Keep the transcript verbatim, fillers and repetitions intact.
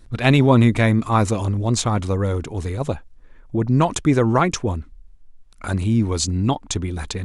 But anyone who came either on one side of the road or the other would not be the right one, and he was not to be let in.